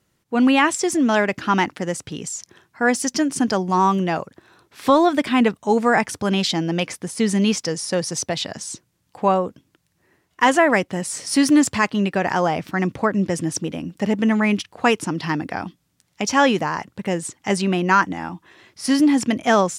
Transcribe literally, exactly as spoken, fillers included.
When we asked Susan Miller to comment for this piece, her assistant sent a long note, full of the kind of over-explanation that makes the Susanistas so suspicious. Quote, "As I write this, Susan is packing to go to L A for an important business meeting that had been arranged quite some time ago. I tell you that because, as you may not know, Susan has been ill